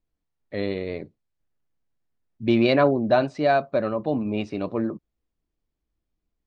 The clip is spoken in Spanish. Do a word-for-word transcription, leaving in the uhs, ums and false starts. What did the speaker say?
Eh, Viví en abundancia, pero no por mí, sino por,